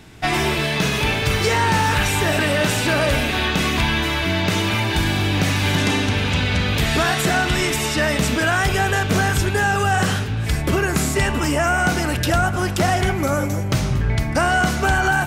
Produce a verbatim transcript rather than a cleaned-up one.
Complicated moment of my life.